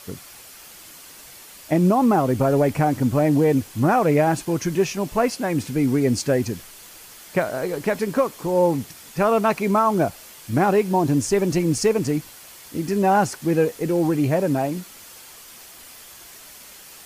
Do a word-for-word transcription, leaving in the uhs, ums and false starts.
And non-Maori, by the way, can't complain when Maori asked for traditional place names to be reinstated. Ca uh, Captain Cook called Taranaki Maunga Mount Egmont in seventeen seventy. He didn't ask whether it already had a name.